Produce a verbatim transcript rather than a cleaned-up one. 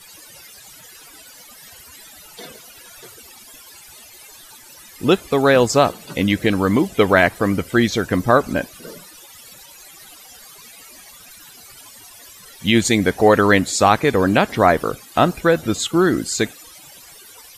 Lift the rails up, and you can remove the rack from the freezer compartment. Using the quarter inch socket or nut driver, unthread the screws.